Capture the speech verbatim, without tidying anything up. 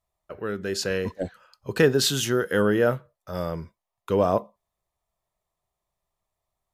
where they say, okay, okay this is your area. Um, go out.